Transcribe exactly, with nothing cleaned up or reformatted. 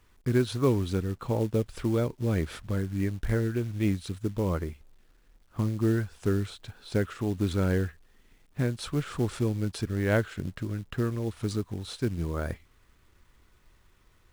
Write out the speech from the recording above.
It is those that are called up throughout life by the imperative needs of the body, hunger, thirst, sexual desire, hence wish fulfillments in reaction to internal physical stimuli.